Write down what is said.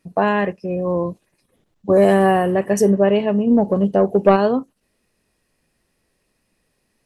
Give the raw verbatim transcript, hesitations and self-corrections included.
un parque o voy a la casa de mi pareja mismo cuando está ocupado.